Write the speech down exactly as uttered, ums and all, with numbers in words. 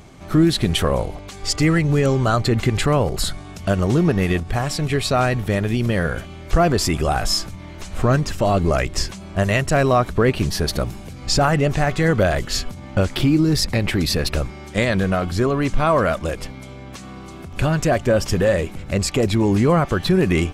cruise control, steering wheel mounted controls, an illuminated passenger side vanity mirror, privacy glass, front fog lights, an anti-lock braking system, side impact airbags, a keyless entry system, and an auxiliary power outlet. Contact us today and schedule your opportunity